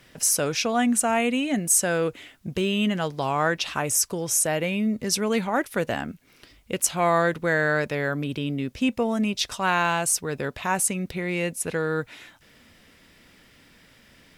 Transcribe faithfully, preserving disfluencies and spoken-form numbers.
social anxiety, and so being in a large high school setting is really hard for them. It's hard where they're meeting new people in each class, where they're passing periods that are